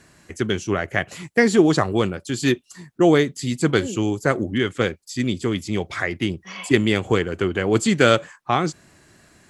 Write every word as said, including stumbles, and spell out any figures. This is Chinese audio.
这本书来看。但是我想问了，就是若薇，其实这本书在五月份、嗯、其实你就已经有排定见面会了，对不对？我记得好像